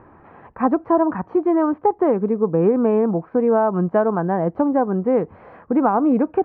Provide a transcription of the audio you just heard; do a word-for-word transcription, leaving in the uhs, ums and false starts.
가족처럼 같이 지내온 스태프들, 그리고 매일매일 목소리와 문자로 만난 애청자분들, 우리 마음이 이렇게